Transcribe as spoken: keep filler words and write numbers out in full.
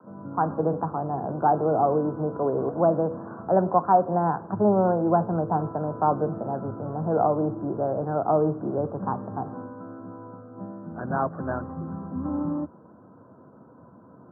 confident ako na God will always make a way. Whether, alam ko kahit na, kasi may iwasan may times na may problems and everything, na He'll always be there and He'll always be there to catch us. I now pronounce you